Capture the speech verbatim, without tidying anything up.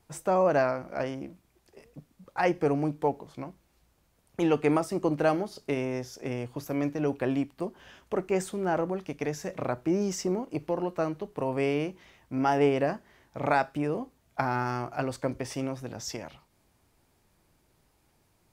Hasta ahora hay, hay pero muy pocos, ¿no? Y lo que más encontramos es eh, justamente el eucalipto, porque es un árbol que crece rapidísimo y por lo tanto provee madera rápido a, a los campesinos de la sierra.